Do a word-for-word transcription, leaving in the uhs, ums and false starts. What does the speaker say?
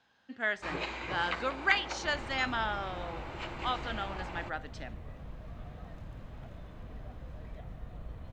person, the Great Shazamo, also known as my brother Tim.